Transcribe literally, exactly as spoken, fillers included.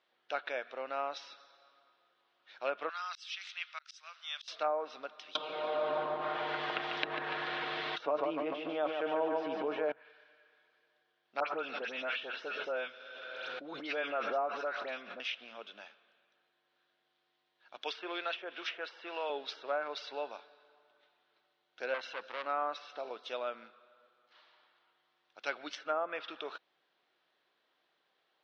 také pro nás, ale pro nás všechny pak slavně vstal z mrtvých. Svatý, věčný a všemohoucí Bože, nakloň tedy naše srdce údivem nad zázrakem dnešního dne. A posiluj naše duše silou svého slova, které se pro nás stalo tělem. A tak buď s námi v tuto chvíli.